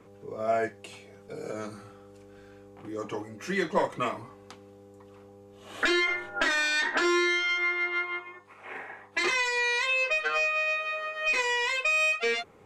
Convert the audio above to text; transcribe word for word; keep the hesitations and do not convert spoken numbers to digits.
like uh, we are talking three o'clock now.